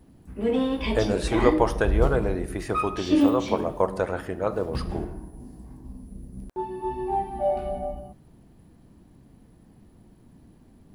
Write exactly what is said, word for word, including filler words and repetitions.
En el siglo posterior el edificio fue utilizado por la Corte Regional de Moscú.